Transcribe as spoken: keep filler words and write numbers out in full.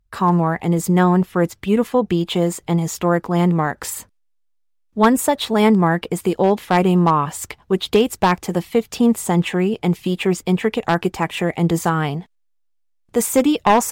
Comore and is known for its beautiful beaches and historic landmarks. One such landmark is the Old Friday Mosque, which dates back to the fifteenth century and features intricate architecture and design. The city also